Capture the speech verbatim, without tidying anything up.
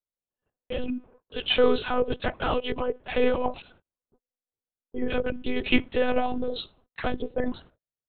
And it shows how the technology might pay off. You have any, do you keep data on those kinds of things?